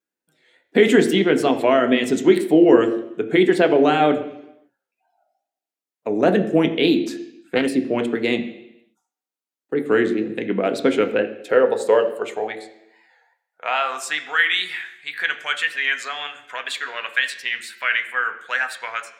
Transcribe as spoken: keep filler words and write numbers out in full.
Patriots defense on fire, man. Since week four, the Patriots have allowed eleven point eight fantasy points per game. Pretty crazy to think about, especially after that terrible start in the first four weeks. Uh, let's see, Brady. He couldn't punch into the end zone. Probably screwed a lot of fantasy teams fighting for playoff spots.